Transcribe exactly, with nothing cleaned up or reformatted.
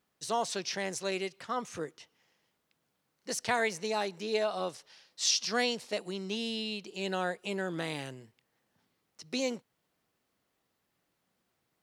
is also translated comfort. This carries the idea of strength that we need in our inner man. To be in